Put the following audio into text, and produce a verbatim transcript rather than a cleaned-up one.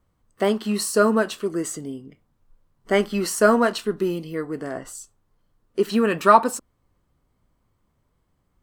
Thank you so much for listening. Thank you so much for being here with us. If you want to drop us